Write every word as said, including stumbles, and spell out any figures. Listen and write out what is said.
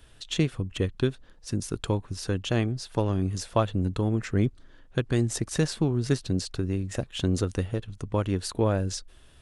His chief objective, since the talk with Sir James following his fight in the dormitory, had been successful resistance to the exactions of the head of the body of squires.